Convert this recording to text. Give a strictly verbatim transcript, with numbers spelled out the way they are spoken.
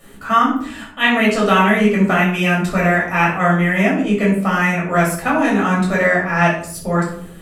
I'm Rachel Donner. You can find me on Twitter at R Miriam. You can find Russ Cohen on Twitter at Sports